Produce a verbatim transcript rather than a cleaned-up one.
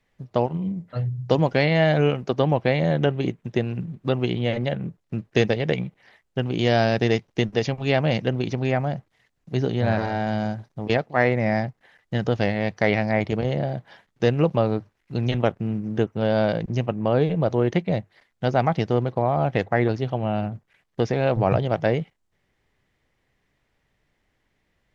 tốn Ừ. tốn một cái tốn tốn một cái đơn vị tiền đơn vị nhà- nhận tiền tệ nhất định, đơn vị ờ, tiền tệ tiền tệ trong game ấy, đơn vị trong game ấy, ví dụ như À, là vé quay nè, nên là tôi phải cày hàng ngày thì mới ờ, đến lúc mà nhân vật được ờ, nhân vật mới mà tôi thích này nó ra mắt thì tôi mới có thể quay được, chứ không là tôi sẽ bỏ lỡ nhân vật đấy.